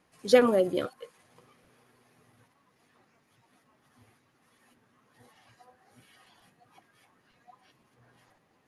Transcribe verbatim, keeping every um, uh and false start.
J'aimerais bien, en fait.